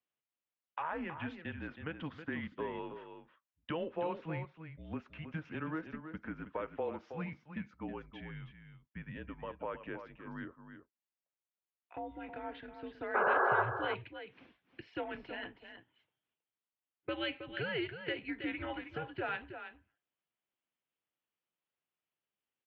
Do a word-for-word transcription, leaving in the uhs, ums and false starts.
I am just in this mental state of don't fall asleep. Let's keep this interesting because if I fall asleep, it's going to be the end of my podcasting career. Oh my gosh, I'm so sorry. That sounds like like so intense. But like good that you're getting all this stuff done.